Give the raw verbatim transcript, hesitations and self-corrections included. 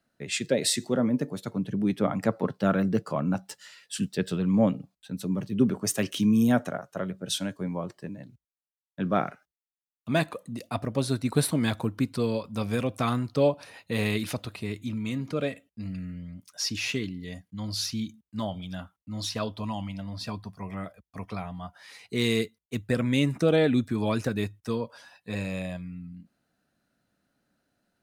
crescita, e sicuramente questo ha contribuito anche a portare il The Connacht sul tetto del mondo, senza ombra di dubbio, questa alchimia tra, tra le persone coinvolte nel, nel bar. A me, a proposito di questo, mi ha colpito davvero tanto eh, il fatto che il mentore mh, si sceglie, non si nomina, non si autonomina, non si autoproclama, e, e per mentore lui più volte ha detto ehm,